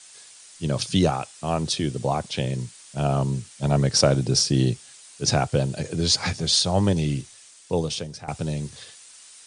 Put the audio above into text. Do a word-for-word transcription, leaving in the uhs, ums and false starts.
you know, fiat onto the blockchain. Um, and I'm excited to see this happen. There's, there's so many bullish things happening.